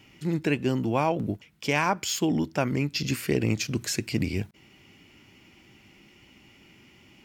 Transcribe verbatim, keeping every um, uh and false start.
me entregando algo que é absolutamente diferente do que você queria.